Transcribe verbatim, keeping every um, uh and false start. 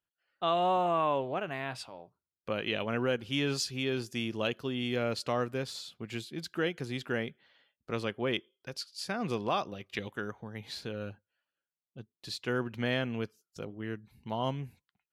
Oh, what an asshole. But yeah, when I read he is he is the likely uh, star of this, which is it's great because he's great. But I was like, wait, that sounds a lot like Joker, where he's uh, a disturbed man with a weird mom